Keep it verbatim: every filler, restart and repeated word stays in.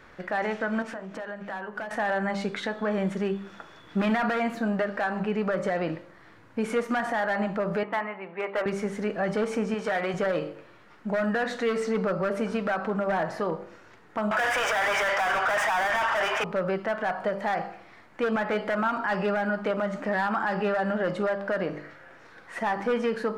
કાર્યક્રમનું સંચાલન તાલુકા શાળાના શિક્ષક બહેન શ્રી મીનાબહેન સુંદર કામગીરી બજાવેલ. વિશેષમાં શાળાની ભવ્યતા અને દિવ્યતા વિશે શ્રી અજયસિંહજી જાડેજાએ ગોંડલ સ્ટેટ શ્રી ભગવતસિંહજી બાપુનો વારસો પંકજસિંહ જાડેજા તાલુકા શાળાના ફરીથી ભવ્યતા પ્રાપ્ત થાય તે માટે તમામ આગેવાનો તેમજ ગ્રામ આગેવાનો રજૂઆત કરેલ. સાથે જ એકસો